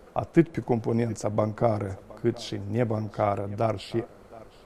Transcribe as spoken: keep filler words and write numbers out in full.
atât pe componența bancară cât și nebancară, dar și